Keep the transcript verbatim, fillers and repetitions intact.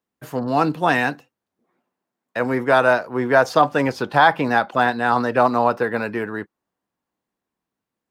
from one plant, and we've got a we've got something that's attacking that plant now, and they don't know what they're going to do to replace.